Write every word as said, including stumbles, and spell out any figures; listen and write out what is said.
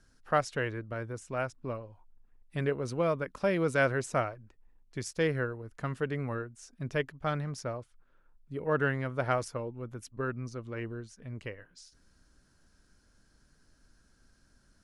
prostrated by this last blow, and it was well that Clay was at her side, to stay her with comforting words, and take upon himself the ordering of the household with its burdens of labors and cares.